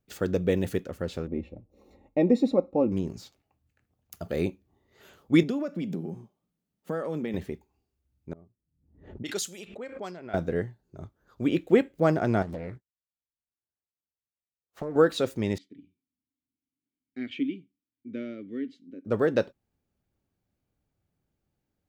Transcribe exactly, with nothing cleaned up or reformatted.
for the benefit of our salvation. And this is what Paul means. Okay? We do what we do for our own benefit. No? Because we equip one another. No? We equip one another for works of ministry. Actually, the words, the word that